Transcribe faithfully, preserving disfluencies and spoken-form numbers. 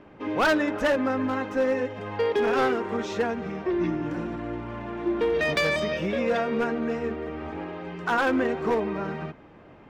walitema mate na kushangilia, nikasikia maneno amekoma,